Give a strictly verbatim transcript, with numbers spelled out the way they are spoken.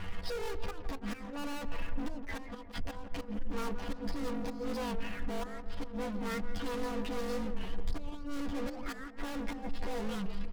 He tried to hammer it because it's spoken about thinking in danger, watching his nocturnal dream, peering into the awkward ghostfulness.